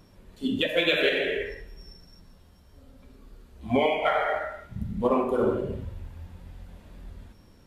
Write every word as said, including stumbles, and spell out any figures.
ci jafe-jafe moom ak borom këram